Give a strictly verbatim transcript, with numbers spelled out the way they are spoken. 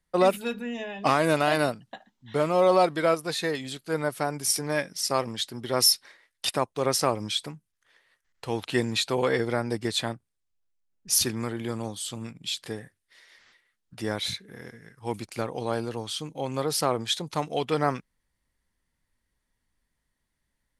Oralar, İzledin yani. aynen aynen. Ben oralar biraz da şey Yüzüklerin Efendisi'ne sarmıştım. Biraz kitaplara sarmıştım. Tolkien'in işte o evrende geçen Silmarillion olsun işte diğer e, Hobbitler olaylar olsun onlara sarmıştım. Tam o dönem